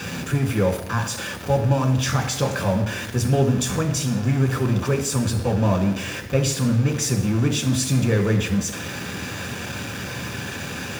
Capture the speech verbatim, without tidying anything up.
Preview of at bob marley tracks dot com. There's more than twenty re-recorded great songs of Bob Marley based on a mix of the original studio arrangements